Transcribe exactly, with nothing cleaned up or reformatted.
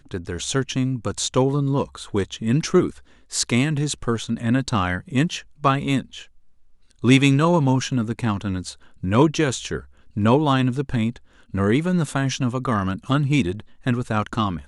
did their searching but stolen looks, which, in truth, scanned his person and attire inch by inch, leaving no emotion of the countenance, no gesture, no line of the paint, nor even the fashion of a garment unheeded and without comment.